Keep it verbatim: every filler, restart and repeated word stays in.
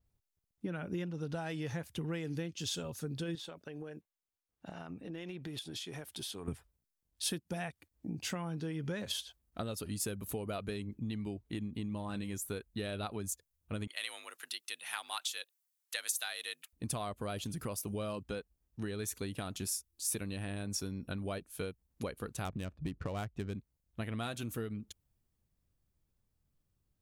you know, at the end of the day, you have to reinvent yourself and do something when um, in any business you have to sort of sit back and try and do your best. And that's what you said before about being nimble in, in mining is that, yeah, that was, I don't think anyone would have predicted how much it devastated entire operations across the world. But realistically, you can't just sit on your hands and, and wait for wait for it to happen. You have to be proactive. And I can imagine from